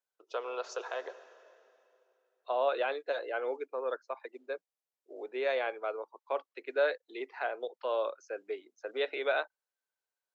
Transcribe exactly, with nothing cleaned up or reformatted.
بتعمل نفس الحاجة. اه يعني انت يعني وجهة نظرك صح جدا، ودي يعني بعد ما فكرت كده لقيتها نقطة سلبية. سلبية في ايه بقى؟